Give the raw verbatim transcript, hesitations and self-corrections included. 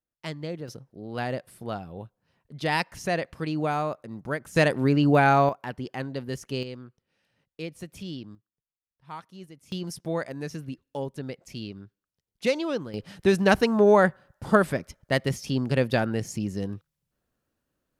and they just let it flow. Jack said it pretty well, and Brick said it really well at the end of this game. It's a team. Hockey is a team sport, and this is the ultimate team. Genuinely, there's nothing more perfect that this team could have done this season.